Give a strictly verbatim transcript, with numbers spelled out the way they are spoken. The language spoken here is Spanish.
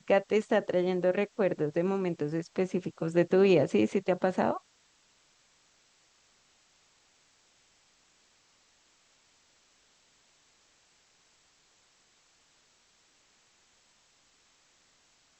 ya te está trayendo recuerdos de momentos específicos de tu vida. ¿Sí? ¿Sí te ha pasado?